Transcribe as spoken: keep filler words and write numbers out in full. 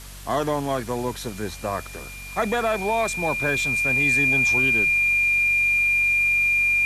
I don't like the looks of this doctor. I bet I've lost more patients than he's even treated.